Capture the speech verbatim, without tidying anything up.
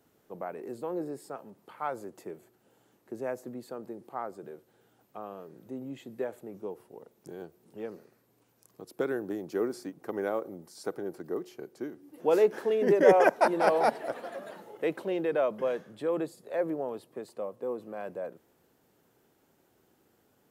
about it. As long as it's something positive, because it has to be something positive, um, then you should definitely go for it. Yeah. Yeah, man. Well, it's better than being Jodeci coming out and stepping into goat shit, too. Well, they cleaned it up, you know. They cleaned it up, but Jodeci, everyone was pissed off. They was mad that